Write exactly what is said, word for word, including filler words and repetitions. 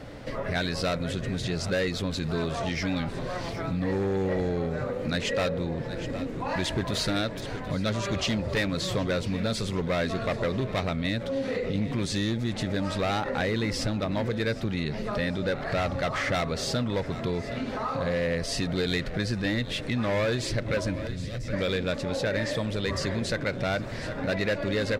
realizado nos últimos dias dez, onze e doze de junho no, na estado do Espírito Santo, onde nós discutimos temas sobre as mudanças globais e o papel do parlamento. Inclusive tivemos lá a eleição da nova diretoria, tendo o deputado capixaba Sandro Locutor é, sido eleito presidente, e nós, representantes da Assembleia Legislativa Cearense, fomos eleitos segundo secretário da diretoria executiva